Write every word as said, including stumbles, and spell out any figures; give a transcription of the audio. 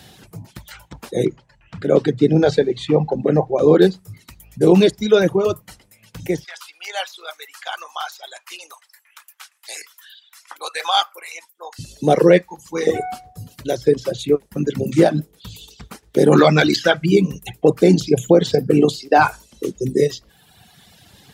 ¿Okay? Creo que tiene una selección con buenos jugadores, de un estilo de juego que se asimila al sudamericano más, al latino. ¿Okay? Los demás, por ejemplo, Marruecos fue la sensación del mundial, pero lo analizas bien, es potencia, fuerza, es velocidad, ¿entendés?